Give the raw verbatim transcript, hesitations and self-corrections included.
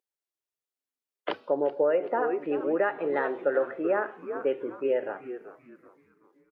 Como poeta figura en la antología "De tu tierra".